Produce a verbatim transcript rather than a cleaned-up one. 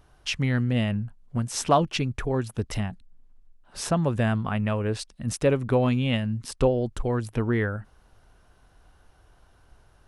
Kashmir men went slouching towards the tent. Some of them, I noticed, instead of going in, stole towards the rear.